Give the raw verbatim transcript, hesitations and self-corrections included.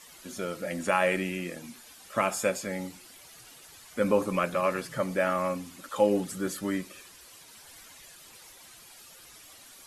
of anxiety and processing. Then both of my daughters come down with colds this week.